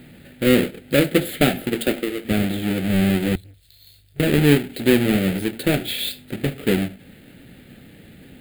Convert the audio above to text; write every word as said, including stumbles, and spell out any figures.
Uh, like the flap for the top of the band as you know, what we need to do now is attach the buckram